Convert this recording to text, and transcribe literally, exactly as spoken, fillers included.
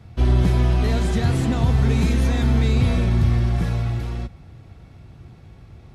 There's just no pleasing me.